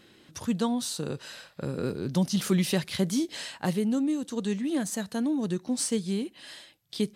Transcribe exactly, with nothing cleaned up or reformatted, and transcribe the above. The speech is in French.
Prudence, euh, dont il faut lui faire crédit, avait nommé autour de lui un certain nombre de conseillers qui